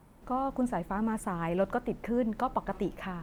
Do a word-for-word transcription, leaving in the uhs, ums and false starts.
ก็คุณสายฟ้ามาสายรถก็ติดขึ้นก็ปกติค่ะ